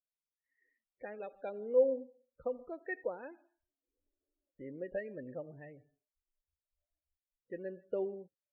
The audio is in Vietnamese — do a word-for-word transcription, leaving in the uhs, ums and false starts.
Càng đọc càng ngu, không có kết quả, thì mới thấy mình không hay. Cho nên tu